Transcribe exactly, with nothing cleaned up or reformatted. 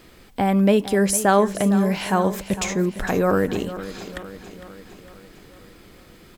and make yourself and your health a true priority.